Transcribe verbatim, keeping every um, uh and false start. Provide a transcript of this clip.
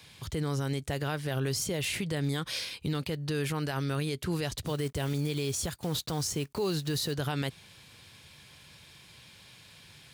Porté dans un état grave vers le C H U d'Amiens. Une enquête de gendarmerie est ouverte pour déterminer les circonstances et causes de ce drame.